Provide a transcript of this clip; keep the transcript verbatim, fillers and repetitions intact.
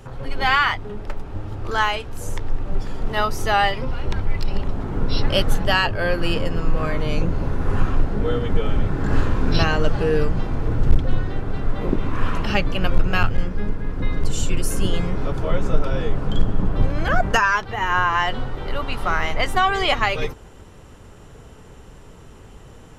Look at that. Lights, no sun. It's that early in the morning. Where are we going? Malibu. Hiking up a mountain to shoot a scene. How far is the hike? Not that bad. It'll be fine. It's not really a hike. Like